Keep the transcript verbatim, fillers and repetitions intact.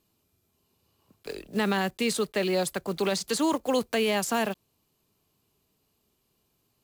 nämä tissuttelijoista, kun tulee sitten suurkuluttajia ja sairaus